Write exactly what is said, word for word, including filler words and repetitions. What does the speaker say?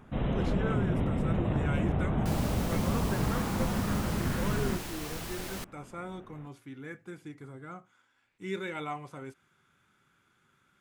Pues sí, a destazarlo. Y ahí estamos. Cuando lo pensamos, como que el tiburón bien destazado con los filetes y que sacaba. Y regalábamos a veces.